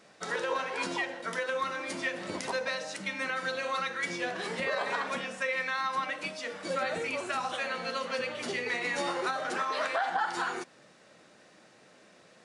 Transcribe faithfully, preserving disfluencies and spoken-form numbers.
I really wanna eat you, I really wanna meet you. You're the best chicken and I really wanna greet you. Yeah, man, what you saying now? I wanna eat you. Spicy sauce and a little bit of kitchen, man. I don't know, man.